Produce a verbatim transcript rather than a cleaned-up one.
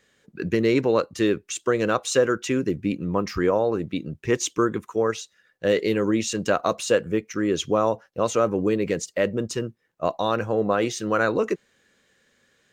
been able to spring an upset or two. They've beaten Montreal. They've beaten Pittsburgh, of course, uh, in a recent uh, upset victory as well. They also have a win against Edmonton uh, on home ice. And when I look at